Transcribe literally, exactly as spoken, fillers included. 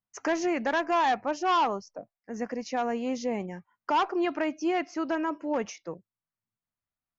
– Скажи, дорогая, пожалуйста, – закричала ей Женя, – как мне пройти отсюда на почту?